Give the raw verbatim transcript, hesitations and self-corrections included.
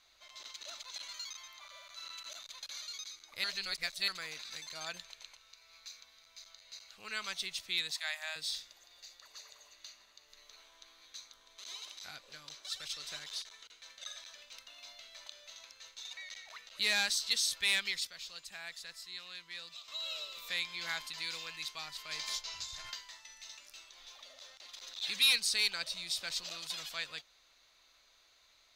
And noise got dynamite, thank God. I wonder how much H P this guy has. Uh, no, special attacks. Yes, just spam your special attacks. That's the only real thing you have to do to win these boss fights. You'd be insane not to use special moves in a fight like